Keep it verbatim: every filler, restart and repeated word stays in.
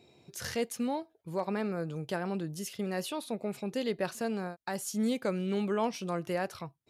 traitement, voire même donc carrément de discrimination, sont confrontées les personnes assignées comme non blanches dans le théâtre ?